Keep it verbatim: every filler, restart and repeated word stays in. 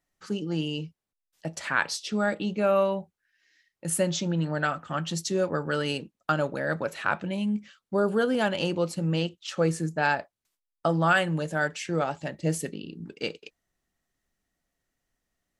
completely attached to our ego, essentially meaning we're not conscious to it, we're really unaware of what's happening, we're really unable to make choices that align with our true authenticity. It,